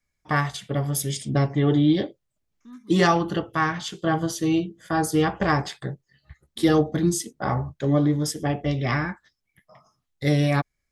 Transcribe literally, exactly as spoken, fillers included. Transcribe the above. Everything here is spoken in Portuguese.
parte para você estudar a teoria e a Uhum. outra parte para você fazer a prática, que é o principal. Então, ali você vai pegar